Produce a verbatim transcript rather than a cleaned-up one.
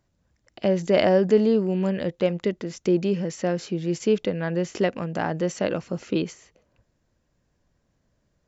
as the elderly woman attempted to steady herself she received another slap on the other side of her face